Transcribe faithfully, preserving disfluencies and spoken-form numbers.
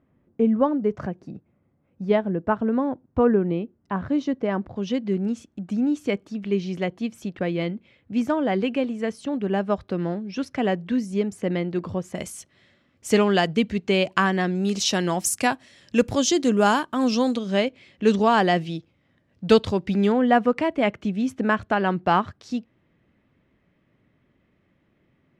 est loin d'être acquis. Hier, le Parlement polonais a rejeté un projet de, d'initiative législative citoyenne visant la légalisation de l'avortement jusqu'à la douzième semaine de grossesse. Selon la députée Anna Milczanowska, le projet de loi engendrerait le droit à la vie. D'autres opinions, l'avocate et activiste Marta Lampard, qui